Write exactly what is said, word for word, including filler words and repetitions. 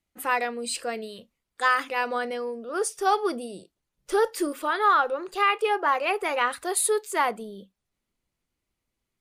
فراموش کنی. قهرمان اون روز تو بودی. تو طوفان آروم کردی و برای درختا سوت زدی.